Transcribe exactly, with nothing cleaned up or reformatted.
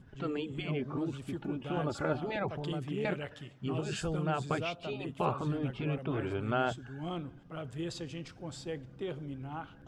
Também перегрузки функционных размеров que vieram e вышел на почти неплохую территорию, на